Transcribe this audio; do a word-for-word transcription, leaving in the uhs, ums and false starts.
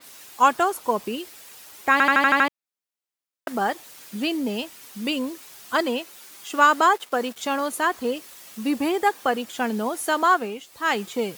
Otoscopy, ટાઈબર, Rinne, Bing અને Schwabach પરીક્ષણો સાથે વિભેદક પરીક્ષણનો સમાવેશ થાય છે.